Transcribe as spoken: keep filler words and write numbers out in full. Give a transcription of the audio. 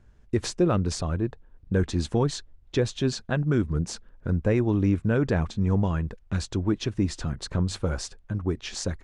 If still undecided, note his voice, gestures, and movements, and they will leave no doubt in your mind as to which of these types comes first and which second.